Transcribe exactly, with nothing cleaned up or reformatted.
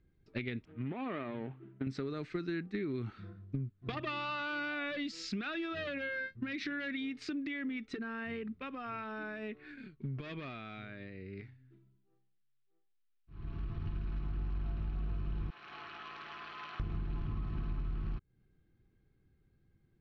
again tomorrow. And so without further ado, bye-bye! Smell you later! Make sure to eat some deer meat tonight. Bye-bye! Bye-bye!